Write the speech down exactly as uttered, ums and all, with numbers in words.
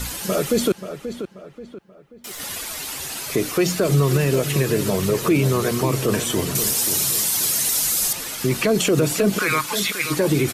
Ma questo, ma questo, ma questo, ma questo... che questa non è la fine del mondo, qui non è morto nessuno. Il calcio dà sempre la possibilità di